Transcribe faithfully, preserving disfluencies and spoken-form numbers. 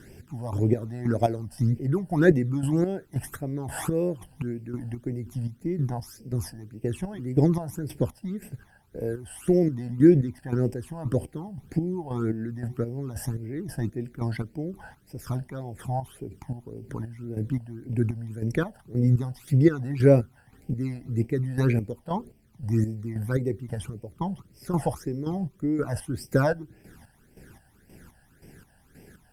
pouvoir regarder le ralenti. Et donc, on a des besoins extrêmement forts de, de, de connectivité dans, dans ces applications. Et les grandes enceintes sportives euh, sont des lieux d'expérimentation importants pour euh, le développement de la cinq G. Ça a été le cas au Japon, ça sera le cas en France pour, pour les Jeux Olympiques de, de deux mille vingt-quatre. On identifie bien déjà des, des cas d'usage importants, des, des vagues d'applications importantes, sans forcément qu'à ce stade,